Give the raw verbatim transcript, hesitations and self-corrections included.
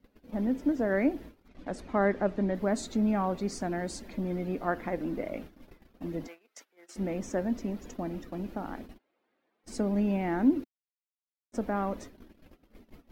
Independence, Missouri, as part of the Midwest Genealogy Center's Community Archiving Day. And the date is May seventeenth, twenty twenty-five. So Leanne, it's about